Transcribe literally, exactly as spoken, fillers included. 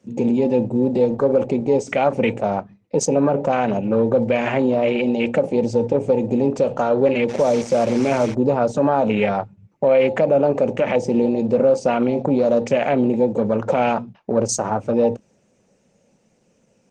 nabadgelyada guud ee gobolka Geeska Afrika isla markaana looga baahan yahay in ay ka fiirsato faragelinta qaawan ee ku haysa arrimaha gudaha Soomaaliya oo ay ka dhalan karto xasilooni darro saameyn ku yeelata amniga gobolka. War saxaafadeed